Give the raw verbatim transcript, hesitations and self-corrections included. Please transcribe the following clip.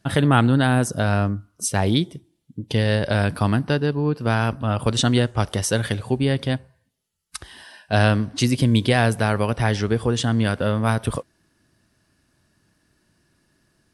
خیلی ممنون از سعید که کامنت داده بود و خودش هم یه پادکستر خیلی خوبیه که چیزی که میگه از در واقع تجربه خودش هم میاد و تو